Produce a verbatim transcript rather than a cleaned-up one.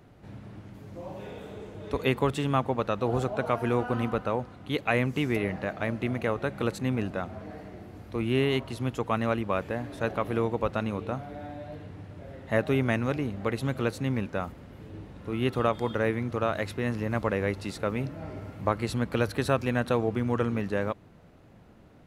तो एक और चीज़ मैं आपको बताता हूँ, हो सकता है काफ़ी लोगों को नहीं पता हो कि आई एम टी वेरिएंट है। आई एम टी में क्या होता है, क्लच नहीं मिलता। तो ये एक इसमें चौंकाने वाली बात है, शायद काफ़ी लोगों को पता नहीं होता। है तो ये मैनुअली, बट इसमें क्लच नहीं मिलता। तो ये थोड़ा आपको ड्राइविंग थोड़ा एक्सपीरियंस लेना पड़ेगा इस चीज़ का भी। बाकी इसमें क्लच के साथ लेना चाहो वो भी मॉडल मिल जाएगा।